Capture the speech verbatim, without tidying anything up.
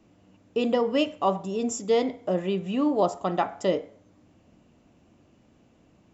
in the wake of the incident a review was conducted